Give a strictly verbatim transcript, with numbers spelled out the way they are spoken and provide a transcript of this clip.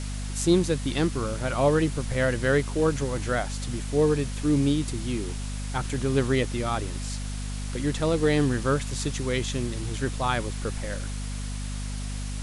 It seems that the Emperor had already prepared a very cordial address to be forwarded through me to you after delivery at the audience, but your telegram reversed the situation and his reply was prepared.